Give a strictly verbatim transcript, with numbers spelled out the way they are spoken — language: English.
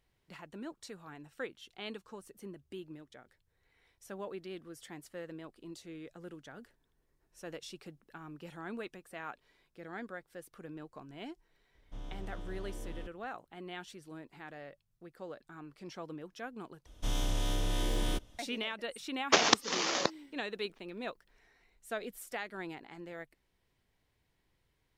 it had the milk too high in the fridge. And of course it's in the big milk jug. So what we did was transfer the milk into a little jug so that she could um, get her own Weet-Bix out, get her own breakfast, put her milk on there. And that really suited her well. And now she's learnt how to, we call it um, control the milk jug, not let the... She now, do, she now handles the big, you know, the big thing of milk. So it's staggering, and, and there are